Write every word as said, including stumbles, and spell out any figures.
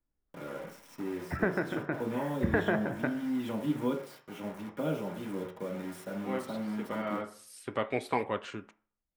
Euh, c'est, c'est, c'est surprenant et j'envie, j'envie vote. J'envie pas, j'envie vote, quoi. Mais ça me, Ouais, ça parce que me, c'est ça me plaît. pas, c'est pas constant, quoi. Tu,